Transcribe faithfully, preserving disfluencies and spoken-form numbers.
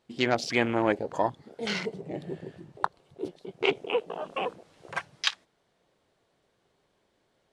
He has to get in my wake-up call.